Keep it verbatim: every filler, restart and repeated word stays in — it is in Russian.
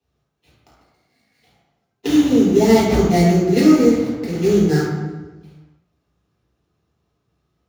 Я тебя люблю, Лина.